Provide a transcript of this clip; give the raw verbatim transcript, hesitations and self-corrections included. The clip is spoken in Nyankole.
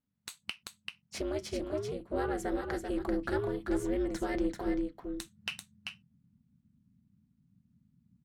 kimwe kimwe kubabazamu akakiiko kamwe kaziba emitwaro ikumi.